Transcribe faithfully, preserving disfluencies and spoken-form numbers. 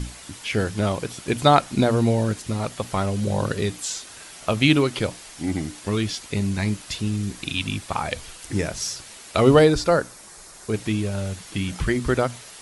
Sure. No, it's it's not Nevermore. It's not the final more. It's A View to a Kill, mm-hmm. released in nineteen eighty-five. Yes. Are we ready to start with the uh, the pre-production?